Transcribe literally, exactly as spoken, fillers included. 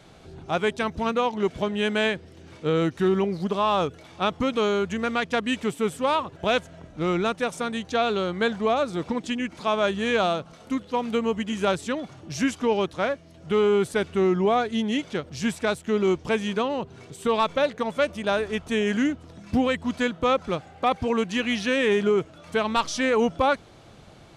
avec un point d'orgue le premier mai euh, que l'on voudra un peu de, du même acabit que ce soir. Bref, euh, l'intersyndicale meldoise continue de travailler à toute forme de mobilisation jusqu'au retrait de cette loi inique, jusqu'à ce que le président se rappelle qu'en fait il a été élu pour écouter le peuple, pas pour le diriger et le faire marcher au pas.